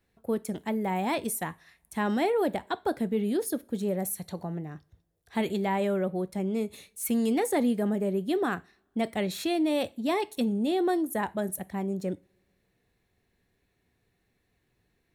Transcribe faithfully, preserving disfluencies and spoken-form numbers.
Kotun Allah ya isa ta mayarwa da Abba Kabir Yusuf kujerarsa ta gwamna. Har ila yau rahotannin sun yi nazari game da rigima na ƙarshe na yaƙin neman zaɓen tsakanin jam'iyyun